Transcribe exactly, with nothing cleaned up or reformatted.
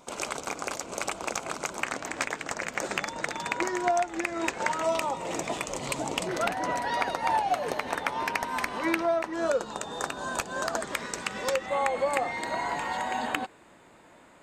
love you, Paul! We love you!